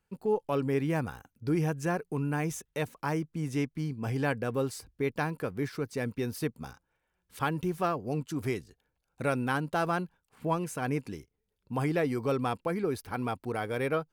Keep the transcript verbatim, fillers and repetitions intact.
को अल्मेरियामा दुई हजार उन्नाइस एफआइपिजेपी महिला डबल्स पेटाङ्क विश्व च्याम्पियनसिपमा फान्टिफा वोङ्चुभेज र नान्तावान फुआङसानितले महिला युगलमा पहिलो स्थानमा पुरा गरेर